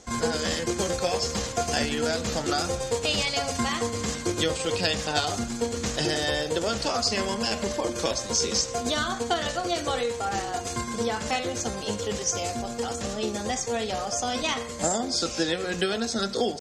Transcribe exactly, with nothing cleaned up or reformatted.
podcast. Hej och välkomna. Hej allihopa. Josh och Kajfa här. Det var en tag sedan jag var med på podcasten sist. Ja, förra gången var det ju bara jag själv som introducerade podcasten. Och innan dess var det jag och sa ja. Ja, så det, det var nästan ett år